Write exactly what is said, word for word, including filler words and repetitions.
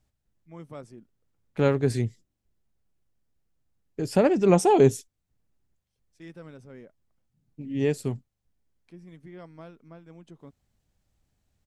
Muy fácil. Claro que sí. Eh, ¿Sabes? ¿Te la sabes? Sí, esta me la sabía. Y eso. ¿Qué significa mal, mal de muchos con...